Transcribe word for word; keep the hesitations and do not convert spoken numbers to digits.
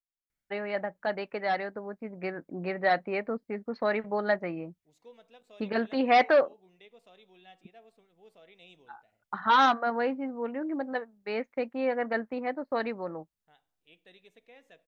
रहे हो या धक्का दे के जा रहे हो तो वो चीज गिर गिर जाती है, तो उस चीज को सॉरी बोलना चाहिए उसको मतलब कि सॉरी बोलना गलती है चाहिए, तो। वो गुंडे को सॉरी बोलना चाहिए था, वो सु- वो सॉरी नहीं बोलता है। हाँ, मैं वही चीज बोल रही हूँ कि मतलब बेस्ट है कि अगर गलती है तो सॉरी बोलो। हाँ, एक तरीके से कह सकते